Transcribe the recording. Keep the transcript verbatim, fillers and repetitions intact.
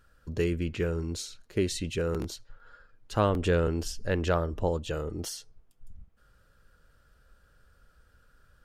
Davy Jones, Casey Jones, Tom Jones, and John Paul Jones.